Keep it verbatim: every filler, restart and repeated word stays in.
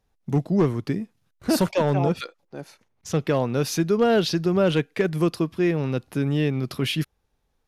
Beaucoup à voter. cent quarante-neuf. cent quarante-neuf, c'est dommage, c'est dommage. À quatre votes près, on atteignait notre chiffre